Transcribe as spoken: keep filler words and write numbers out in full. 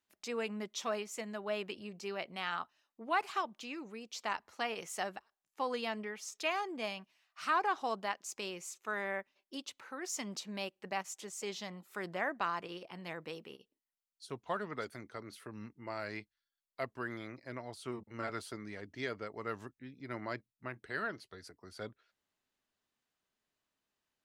doing the choice in the way that you do it now. What helped you reach that place of fully understanding how to hold that space for each person to make the best decision for their body and their baby? So part of it, I think, comes from my upbringing and also medicine, the idea that whatever, you know, my, my parents basically said,